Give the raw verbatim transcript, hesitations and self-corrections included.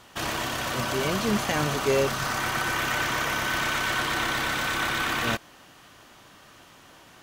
The engine sounds good.